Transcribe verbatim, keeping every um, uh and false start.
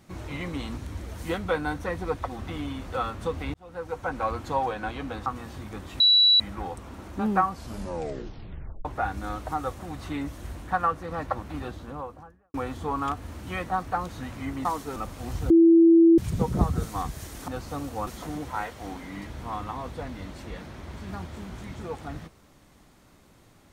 渔民原本呢，在这个土地呃，就等于说在这个半岛的周围呢，原本上面是一个聚落。那当时呢，老板呢，他的父亲看到这块土地的时候，他认为说呢，因为他当时渔民靠着呢不是都靠着什么？他的生活出海捕鱼啊，然后赚点钱，实际上居住的环境。